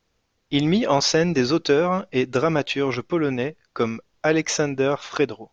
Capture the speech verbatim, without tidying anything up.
Il mit en scène des auteurs et dramaturges polonais comme Aleksander Fredro.